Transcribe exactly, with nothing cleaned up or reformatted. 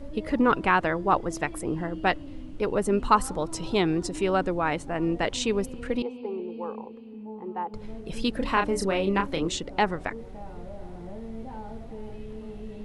He could not gather what was vexing her, but it was impossible to him to feel otherwise than that she was the prettiest thing in the world, and that if he could have his way, nothing should ever vex her.